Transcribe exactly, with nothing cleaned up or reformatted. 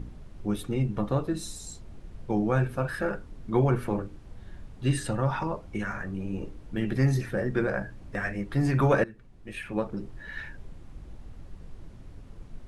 وصينية بطاطس جواها الفرخة جوه الفرن. دي الصراحة يعني مش بتنزل في قلبي بقى، يعني بتنزل جوه قلبي مش في بطني.